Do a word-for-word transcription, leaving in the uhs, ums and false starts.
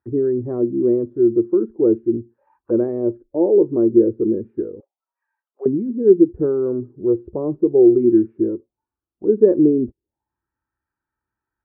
hearing how you answered the first question that I ask all of my guests on this show. When you hear the term responsible leadership, what does that mean?